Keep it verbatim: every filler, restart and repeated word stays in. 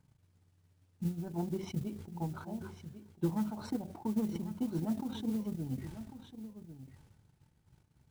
Nous avons décidé, au contraire, de renforcer la progressivité de l'impôt sur le revenu.